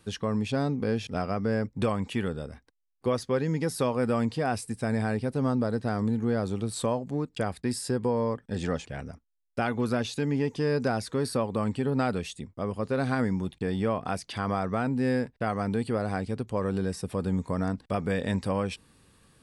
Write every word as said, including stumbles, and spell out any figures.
ورزشکار میشن بهش لقب دانکی رو دادن. گاسپاری میگه ساق دانکی اصلی ترین حرکت من برای تمرین روی عضلات ساق بود که هفته‌ای سه بار اجراش کردم. در گذشته میگه که دستگاه ساق دانکی رو نداشتیم و به خاطر همین بود که یا از کمربند دربندایی که برای حرکت پارالل استفاده میکنن و به انتهاش